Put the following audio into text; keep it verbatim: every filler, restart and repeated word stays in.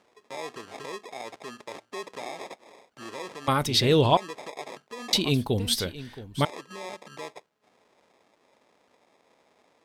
automatisch heel handig inkomsten. Maar